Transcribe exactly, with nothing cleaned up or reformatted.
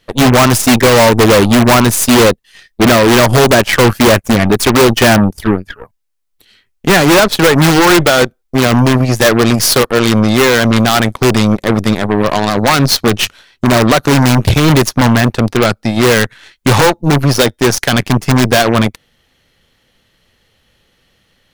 you want to see go all the way. You want to see it, you know, you know, hold that trophy at the end. It's a real gem through and through. Yeah, you're absolutely right. You worry about, you know, movies that release so early in the year. I mean, not including Everything Everywhere All at Once, which, you know, luckily maintained its momentum throughout the year. You hope movies like this kind of continue that when it